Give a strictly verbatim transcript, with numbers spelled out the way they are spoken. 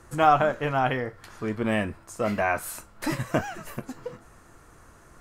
Not, not here. Sleeping in. Sundas.